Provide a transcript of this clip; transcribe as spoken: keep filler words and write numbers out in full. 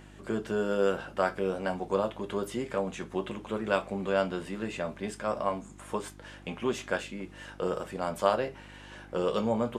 Cât dacă ne-am bucurat cu toții că au început lucrările acum doi ani de zile și am prins că am fost incluși ca și uh, finanțare, uh, în momentul